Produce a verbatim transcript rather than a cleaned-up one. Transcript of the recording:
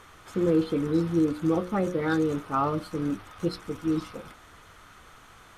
Approximation uses multivariate Gaussian distribution.